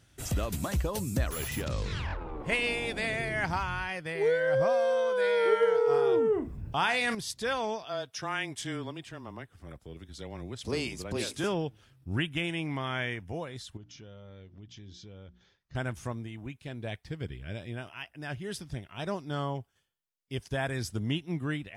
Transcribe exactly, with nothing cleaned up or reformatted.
It's the Mike O'Mara Show. Hey there, hi there, Woo! Ho there. Uh, I am still uh, trying to, let me turn my microphone up a little bit because I want to whisper. Please, but please. I'm still regaining my voice, which uh, which is uh, kind of from the weekend activity. I, you know, I, now here's the thing. I don't know if that is the meet and greet